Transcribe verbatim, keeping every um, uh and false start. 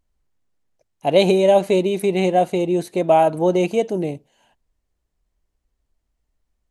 अरे हेरा फेरी, फिर हेरा फेरी, उसके बाद वो देखी है तूने?